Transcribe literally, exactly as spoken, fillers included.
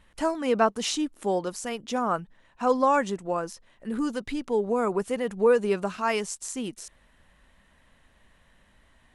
Tell me about the sheepfold of Saint John, how large it was, and who the people were within it worthy of the highest seats.